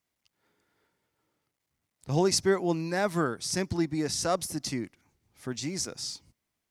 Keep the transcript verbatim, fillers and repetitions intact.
The Holy Spirit will never simply be a substitute for Jesus.